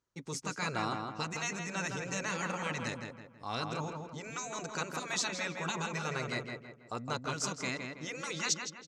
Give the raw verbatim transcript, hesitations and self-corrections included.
ಈ ಪುಸ್ತಕನ ಹದಿನೈದು ದಿನದ ಹಿಂದೆನೆ ಆರ್ಡರ್ ಮಾಡಿದ್ದೆ, ಆದ್ರೂ ಇನ್ನೂ ಒಂದು ಕನ್ಫರ್ಮೇಶನ್ ಮೇಲ್ ಕೂಡ ಬಂದಿಲ್ಲ ನಂಗೆ. ಅದನ್ನ ಕಳ್ಸೋಕೆ ಇನ್ನು ಎಷ್ಟು